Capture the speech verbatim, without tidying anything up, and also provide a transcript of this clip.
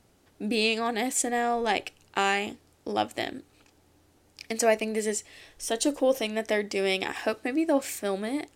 being on S N L. Like, I love them. And so I think this is such a cool thing that they're doing. I hope maybe they'll film it